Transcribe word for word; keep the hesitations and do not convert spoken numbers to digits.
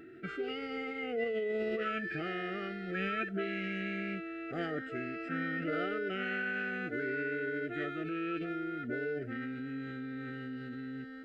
Flow and come with me, I'll teach you the language of the little boy.